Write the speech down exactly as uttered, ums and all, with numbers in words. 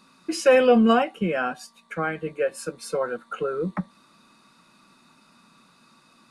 "What's Salem like?" he asked, trying to get some sort of clue.